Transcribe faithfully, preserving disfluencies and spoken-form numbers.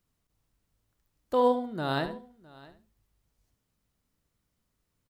东南